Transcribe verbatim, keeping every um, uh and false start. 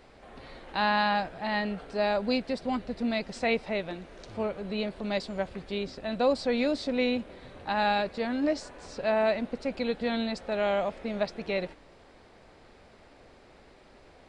Uh, and uh, we just wanted to make a safe haven for the information refugees, and those are usually uh, journalists, uh, in particular journalists that are of the investigative